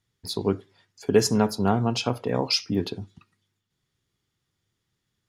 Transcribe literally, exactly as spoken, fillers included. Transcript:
zurück, für dessen Nationalmannschaft er auch spielte.